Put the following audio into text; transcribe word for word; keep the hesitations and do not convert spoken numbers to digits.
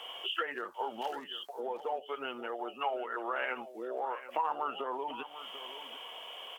Strait of Hormuz was open and there was no Iran war. Farmers are losing